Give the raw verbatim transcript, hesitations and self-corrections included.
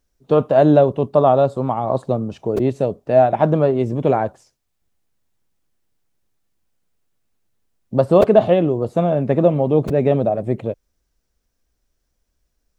وتقعد تقلق وتقعد تطلع عليها سمعه اصلا مش كويسه وبتاع لحد ما يثبتوا العكس. بس هو كده حلو، بس انا انت كده الموضوع كده جامد على فكره.